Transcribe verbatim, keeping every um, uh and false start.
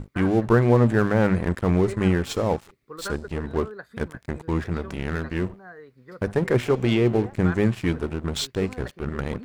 "You will bring one of your men and come with me yourself," said Gimblett at the conclusion of the interview. "I think I shall be able to convince you that a mistake has been made."